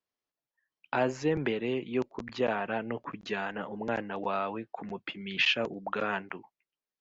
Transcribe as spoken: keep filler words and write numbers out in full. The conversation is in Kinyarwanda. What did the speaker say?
aze mbere yo kubyara no kujyana umwana wawe kumupimisha ubwandu